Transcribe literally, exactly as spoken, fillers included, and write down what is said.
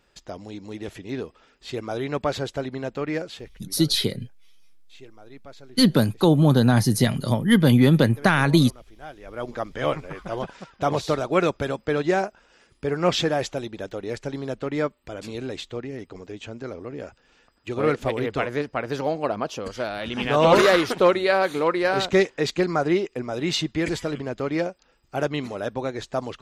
está muy muy definido. Si el Madrid no pasa esta eliminatoria, se escribirá之前日本购莫德纳是这样的哦，日本原本大力 habrá un campeón, estamos, estamos todos de acuerdo, pero pero ya pero no será esta eliminatoria. Esta eliminatoria para mí es la historia y, como te he dicho antes, la gloria. Yo creo que el favorito... Pareces, pareces Góngora, macho. O sea, eliminatoria, no. historia, gloria... Es que, es que el Madrid, el Madrid, si pierde esta eliminatoria, ahora mismo, la época que estamos,